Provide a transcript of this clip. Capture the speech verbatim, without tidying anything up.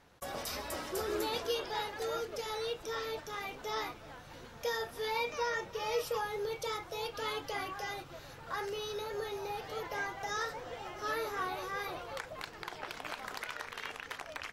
सुनने की बंदूक चली ठार ठार ठार, कब्रे भागे शोर मचाते कर कर कर, अम्मी ने मुन्ने को डांटा हाय हाय हाय।